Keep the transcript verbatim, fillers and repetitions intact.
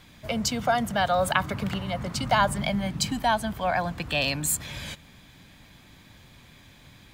and two bronze medals after competing at the two thousand and the two thousand four Olympic Games.